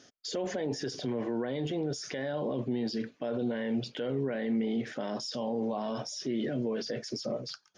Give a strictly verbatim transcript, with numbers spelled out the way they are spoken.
Solfaing's system of arranging the scale of music by the names do, re, mi, fa, sol, la, si avoids exercise.